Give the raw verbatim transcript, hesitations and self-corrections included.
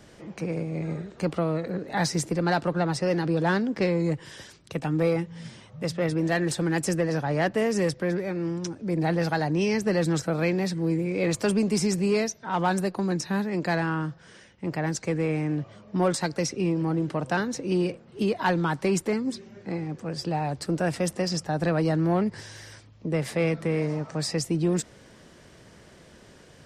que, que pro, assistirem a la proclamació de Naviolant, que, que també després vindran els homenatges de les gallates, després vindran les galanies de les nostres reines. Vull dir, en estos vint-i-sis dies, abans de començar, encara, encara ens queden molts actes i molt importants, i, i al mateix temps eh, pues, la Junta de Festes està treballant molt. De fet, eh, pues, és dilluns